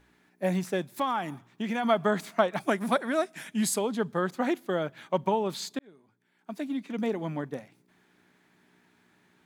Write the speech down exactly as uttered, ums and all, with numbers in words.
And he said, fine, you can have my birthright. I'm like, what, really? You sold your birthright for a, a bowl of stew? I'm thinking you could have made it one more day.